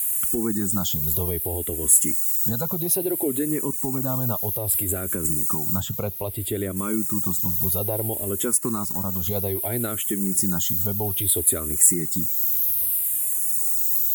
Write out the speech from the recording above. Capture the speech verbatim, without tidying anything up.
Povede z našej mzdovej pohotovosti. Viac ako desať rokov denne odpovedáme na otázky zákazníkov. Naši predplatitelia majú túto službu zadarmo, ale často nás o radu žiadajú aj návštevníci našich webov či sociálnych sietí.